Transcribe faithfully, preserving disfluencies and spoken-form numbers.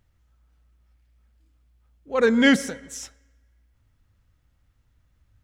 What a nuisance.